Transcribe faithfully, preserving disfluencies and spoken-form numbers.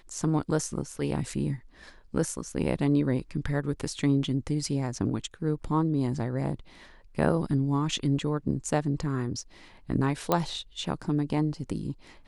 somewhat listlessly, I fear. Listlessly, at any rate, compared with the strange enthusiasm which grew upon me as I read. Go and wash in Jordan seven times, and thy flesh shall come again to thee,